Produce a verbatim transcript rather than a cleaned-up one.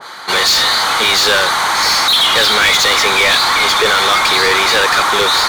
He's uh, he hasn't managed anything yet. He's been unlucky really. He's had a couple of